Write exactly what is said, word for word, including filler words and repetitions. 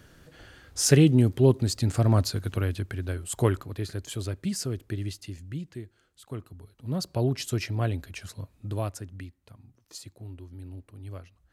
Среднюю плотность информации, которую я тебе передаю, сколько? Вот если это все записывать, перевести в биты, сколько будет? У нас получится очень маленькое число, двадцать бит там, в секунду, в минуту, неважно.